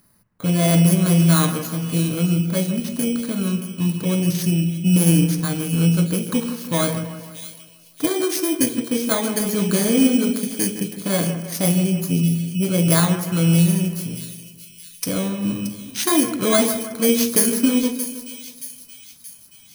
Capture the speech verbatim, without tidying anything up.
Quando eu era bem mais nova, só que eu, faz muito tempo que eu não, não tô nesse meio, sabe? Eu tô bem por fora. Então eu não sei o que o pessoal anda jogando, o que fica saindo de, de legal ultimamente. Então, sabe, eu acho que PlayStation